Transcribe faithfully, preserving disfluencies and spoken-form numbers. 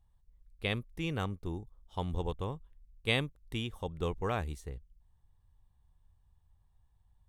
কেম্প্টি নামটো সম্ভৱতঃ camp T শব্দৰ পৰা আহিছে।